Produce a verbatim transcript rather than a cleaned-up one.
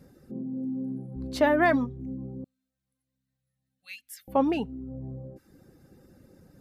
Cherem. Wait for me.